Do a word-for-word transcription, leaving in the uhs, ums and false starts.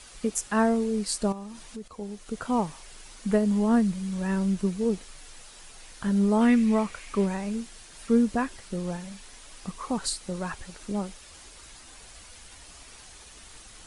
Its arrowy star recalled the car, then winding round the wood, and lime rock grey threw back the ray across the rapid flood.